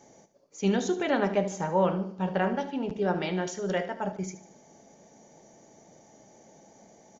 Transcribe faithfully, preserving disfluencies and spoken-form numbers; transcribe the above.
Si no superen aquest segon, perdran definitivament el seu dret a participar.